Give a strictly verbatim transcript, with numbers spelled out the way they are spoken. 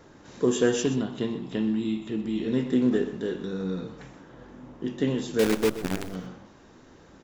possession lah can can be can be anything that that err you think is valuable to you lah